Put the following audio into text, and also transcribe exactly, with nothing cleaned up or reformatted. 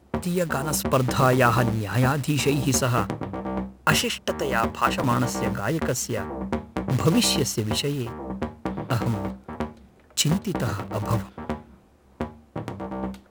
गानस्पर्धायाः न्यायाधीशैः सह अशिष्टतया भाषमाणस्य गायकस्य भविष्यस्य विषये अहं चिन्तितः अभवम्।